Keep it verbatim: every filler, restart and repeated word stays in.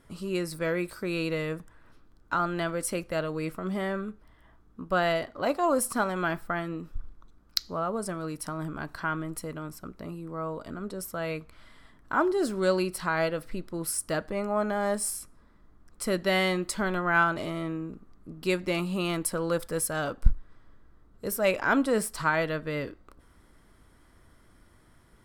He is very creative. I'll never take that away from him. But like I was telling my friend, well, I wasn't really telling him. I commented on something he wrote, and I'm just like, I'm just really tired of people stepping on us to then turn around and give their hand to lift us up. It's like, I'm just tired of it.